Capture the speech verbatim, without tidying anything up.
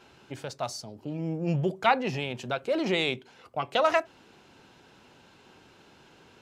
manifestação, com um bocado de gente, daquele jeito, com aquela...